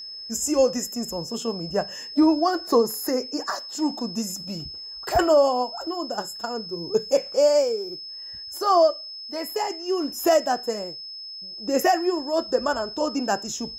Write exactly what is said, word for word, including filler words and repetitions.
You see all these things on social media. You want to say, how true could this be? Kind of, I don't understand though. So they said you said that uh, they said you wrote the man and told him that he should